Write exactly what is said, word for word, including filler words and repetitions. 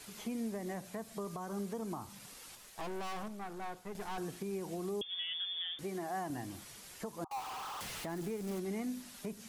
kin ve nefret barındırma. Allahümme la tec'al fî gulûbina âmenû. Çok önemli. Yani bir müminin hiç